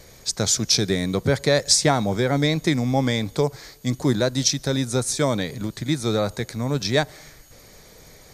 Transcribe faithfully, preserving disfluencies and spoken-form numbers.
sta succedendo, perché siamo veramente in un momento in cui la digitalizzazione e l'utilizzo della tecnologia